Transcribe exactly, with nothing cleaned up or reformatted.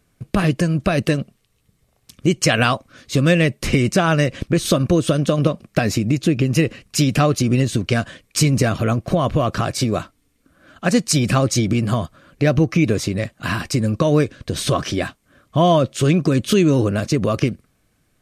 拜登，拜登，你食老想要呢提早呢要宣布选总统，但是你最近这个自头自面的事件，真正互人看破骹手啊！啊，这自头自面吼，了不起就是呢啊，一两个月就煞去啊！哦，船过水无痕啊，这无要紧。